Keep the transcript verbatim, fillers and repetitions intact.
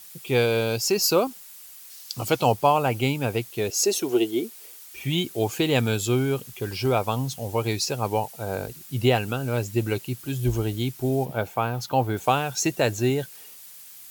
Donc, euh, c'est ça. En fait, on part la game avec euh, six ouvriers. Puis, au fil et à mesure que le jeu avance, on va réussir à avoir, euh, idéalement, là, à se débloquer plus d'ouvriers pour euh, faire ce qu'on veut faire, c'est-à-dire